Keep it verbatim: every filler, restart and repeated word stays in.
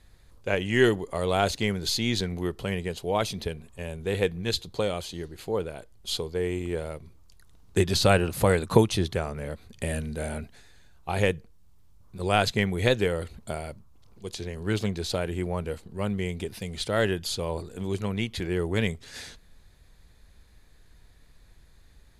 that year, our last game of the season, we were playing against Washington, and they had missed the playoffs the year before that. So they uh, they decided to fire the coaches down there. And uh, I had, the last game we had there, uh, what's his name, Risling decided he wanted to run me and get things started, so there was no need to. They were winning.